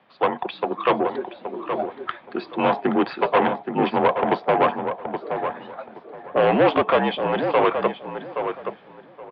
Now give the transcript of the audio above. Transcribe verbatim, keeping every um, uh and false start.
с вами курсовых работ. То есть у нас не будет нужного обоснования. Можно, конечно, нарисовать